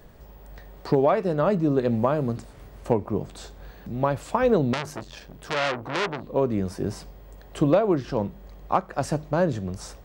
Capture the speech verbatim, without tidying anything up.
Provide an ideal environment for growth. My final message to our global audience is to leverage on A K Asset Management's